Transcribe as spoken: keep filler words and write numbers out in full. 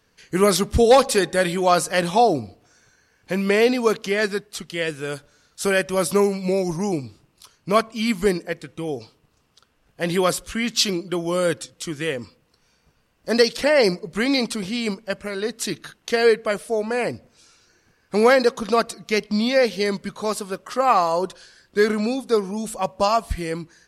It was reported that he was at home, and many were gathered together so that there was no more room, not even at the door. And he was preaching the word to them. And they came, bringing to him a paralytic carried by four men. And when they could not get near him because of the crowd, they removed the roof above him,